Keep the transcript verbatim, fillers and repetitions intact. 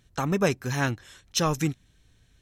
tám mươi bảy cửa hàng cho Vin